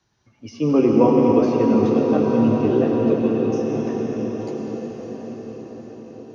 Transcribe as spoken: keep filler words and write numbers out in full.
I singoli uomini possiedono soltanto un intelletto potente.